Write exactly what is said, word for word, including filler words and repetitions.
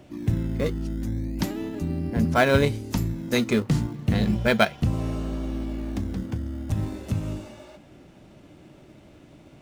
Okay, and finally, thank you and bye bye.